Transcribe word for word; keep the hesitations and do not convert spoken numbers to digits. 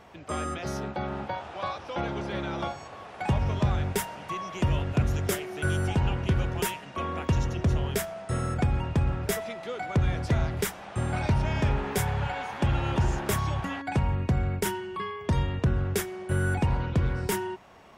By Messi. Well, I thought it was in, Alan. Off the line. He didn't give up, that's the great thing. He did not give up on it and got back just in time. Looking good when they attack. And it's in! That is one of those special...